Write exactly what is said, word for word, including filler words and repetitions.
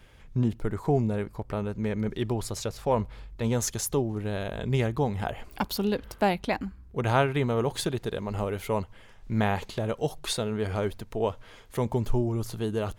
nyproduktioner kopplade med, med, i bostadsrättsform. Det är en ganska stor eh, nedgång här. Absolut, verkligen. Och det här rimmar väl också lite det man hör ifrån mäklare också när vi hör ute på från kontor och så vidare, att